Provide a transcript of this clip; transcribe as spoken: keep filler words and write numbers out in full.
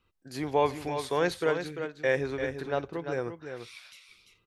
desenvolve funções para é, resolver determinado problema.